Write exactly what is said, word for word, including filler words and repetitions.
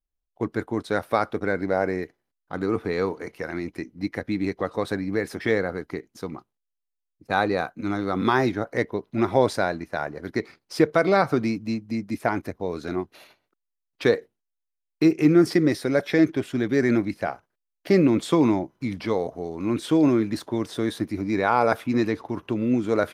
col percorso che ha fatto per arrivare all'Europeo e chiaramente lì capivi che qualcosa di diverso c'era perché, insomma, l'Italia non aveva mai gio ecco, una cosa all'Italia, perché si è parlato di di di di tante cose, no, cioè e e non si è messo l'accento sulle vere novità, che non sono il gioco, non sono il discorso io ho sentito dire: "Ah, la fine del cortomuso, la